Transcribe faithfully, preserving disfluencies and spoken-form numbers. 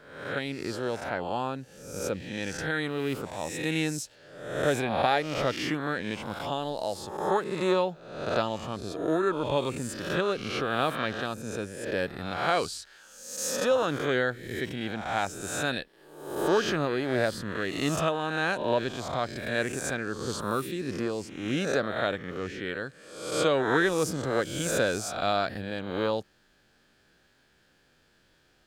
Israel, Taiwan, some humanitarian relief for Palestinians. President Biden, Chuck Schumer, and Mitch McConnell all support the deal. Donald Trump has ordered Republicans to kill it, and sure enough, Mike Johnson says it's dead in the House. Still unclear if it can even pass the Senate. Fortunately, we have some great intel on that. Lovett just talked to Connecticut Senator Chris Murphy, the deal's lead Democratic negotiator. So we're going to listen to what he says, uh, and then we'll